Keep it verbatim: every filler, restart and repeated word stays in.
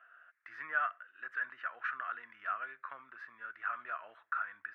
Die sind ja letztendlich auch schon alle in die Jahre gekommen. Das sind ja, die haben ja auch kein Business.